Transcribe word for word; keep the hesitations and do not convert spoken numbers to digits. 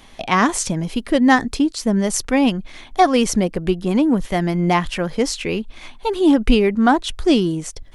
asked him if he could not teach them this spring, at least make a beginning with them in natural history, and he appeared much pleased.